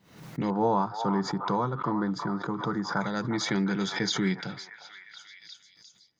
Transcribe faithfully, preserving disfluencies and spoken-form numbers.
Noboa solicitó a la convención que autorizara la admisión de los jesuitas.